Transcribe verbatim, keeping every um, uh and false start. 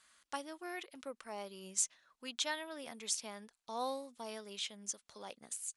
By the word improprieties, we generally understand all violations of politeness.